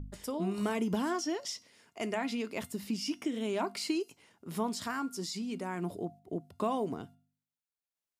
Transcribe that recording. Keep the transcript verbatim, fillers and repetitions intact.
Toch? Maar die basis, en daar zie je ook echt de fysieke reactie van schaamte, zie je daar nog op, op komen.